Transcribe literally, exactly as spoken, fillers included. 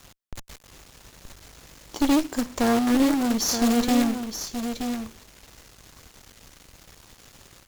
Три кота новая серия.